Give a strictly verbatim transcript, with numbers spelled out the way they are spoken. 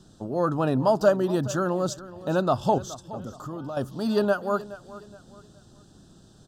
award-winning multimedia journalist and in the host of the Crude Life Media Network,